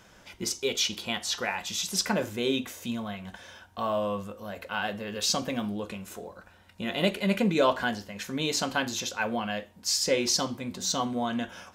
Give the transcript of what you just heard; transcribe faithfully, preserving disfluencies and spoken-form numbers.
this itch he can't scratch. It's just this kind of vague feeling of like uh, there, there's something I'm looking for. You know, and it, and it can be all kinds of things. For me, sometimes it's just I want to say something to someone,